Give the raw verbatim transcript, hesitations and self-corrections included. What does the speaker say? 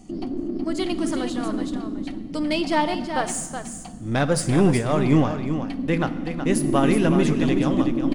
मुझे नहीं कुछ समझना समझना तुम नहीं जा रहे बस बस मैं बस यूं गया और यूं आया यूं आया देखना देखना इस बार ही लंबी छुट्टी लेके आऊंगा